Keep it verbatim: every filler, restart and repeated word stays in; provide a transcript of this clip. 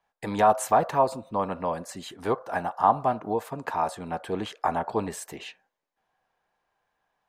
Im Jahr zweitausendneunundneunzig wirkt eine Armbanduhr von Casio natürlich anachronistisch.